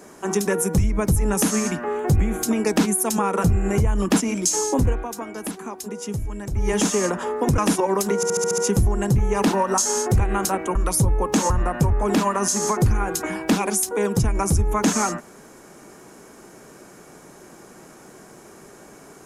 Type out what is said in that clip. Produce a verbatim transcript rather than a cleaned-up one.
anje ndadzidiva dzina swiri beef ningadisa mara nne yanotili ombrapa vanga dzikapu ndichifuna ndiyashera ombrazolo ndichifuna ndiyarola kana ndatonda sokotola ndatokonyola zvibva kani ngari spam changa zvibva kani